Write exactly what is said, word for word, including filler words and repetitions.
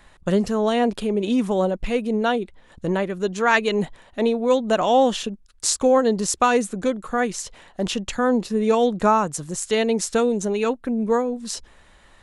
But into the land came an evil and a pagan knight, the Knight of the Dragon, and he willed that all should scorn and despise the good Christ, and should turn to the old gods of the standing stones and the oaken groves.